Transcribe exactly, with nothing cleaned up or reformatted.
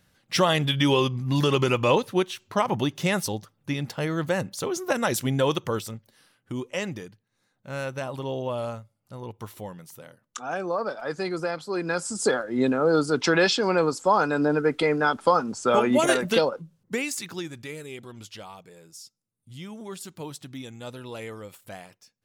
trying to do a little bit of both, which probably canceled the entire event. So isn't that nice? We know the person who ended uh, that little uh, that little performance there. I love it. I think it was absolutely necessary. You know, it was a tradition when it was fun, and then it became not fun. So but you got to kill it. Basically, the Dan Abrams job is you were supposed to be another layer of fat